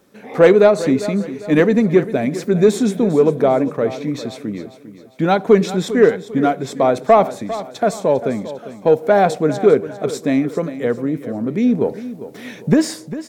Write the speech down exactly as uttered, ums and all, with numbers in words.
Pray without ceasing, and everything give thanks, for this is the will of God in Christ Jesus for you. Do not quench the Spirit. Do not despise prophecies. Test all things. Hold fast what is good. Abstain from every form of evil. This, this